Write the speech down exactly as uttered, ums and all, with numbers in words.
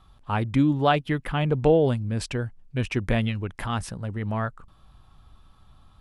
"I do like your kind of bowling, mister," Mister Benyon would constantly remark.